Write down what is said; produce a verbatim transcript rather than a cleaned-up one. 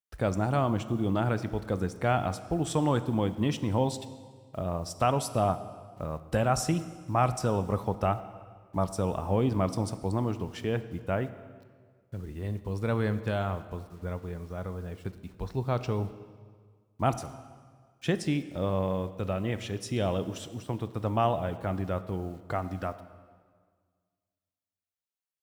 Nahrávame štúdio Nahraj si podcast bodka es ká a spolu so mnou je tu môj dnešný hosť, starosta Terasy, Marcel Vrchota. Marcel, ahoj, s Marcelom sa poznáme už dlhšie, vítaj. Dobrý deň, pozdravujem ťa a pozdravujem zároveň aj všetkých poslucháčov. Marcel, všetci, teda nie všetci, ale už, už som to teda mal aj kandidátov, kandidátov.